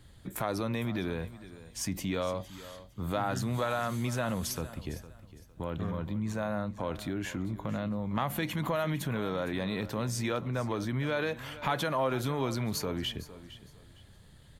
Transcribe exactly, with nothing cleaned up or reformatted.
فضا نمیده به سیتیا و از اون ورم میزنه استاد دیگه، واردی ماردی میزنن، پارتیو رو شروع میکنن و من فکر میکنم میتونه ببره، یعنی احتمال زیاد میدم بازی میبره، هرچند آرزوم بازی مساوی شه.